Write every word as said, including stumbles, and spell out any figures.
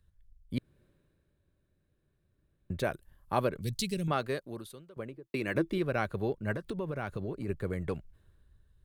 என்றால் அவர் வெற்றிகரமாக ஒரு சொந்த வணிகத்தை நடத்தியவராகவோ நடத்துபவராகவோ இருக்க வேண்டும்.